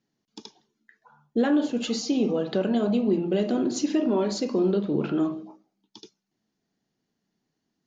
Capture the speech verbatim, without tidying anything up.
L'anno successivo al torneo di Wimbledon si fermò al secondo turno.